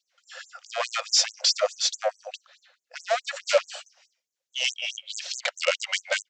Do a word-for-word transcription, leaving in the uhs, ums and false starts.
the same stuff is told. It's not different stuff. You, you, you just got to make that